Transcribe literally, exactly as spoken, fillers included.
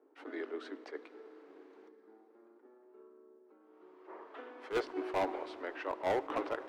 for the elusive ticket. First and foremost, make sure all contact